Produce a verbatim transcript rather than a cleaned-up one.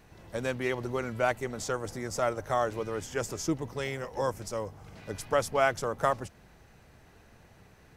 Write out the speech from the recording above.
and then be able to go in and vacuum and service the inside of the cars, whether it's just a super clean or if it's a express wax or a carpet.